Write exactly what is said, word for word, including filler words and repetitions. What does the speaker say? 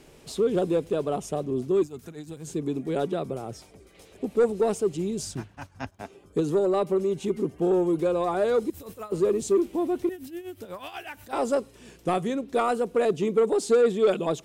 O senhor já deve ter abraçado uns dois ou três, ou recebido um punhado de abraço. O povo gosta disso. Eles vão lá para mentir para o povo, e ah, eu que estou trazendo isso aí, o povo acredita. Olha a casa, tá vindo casa, predinho para vocês, viu? É nós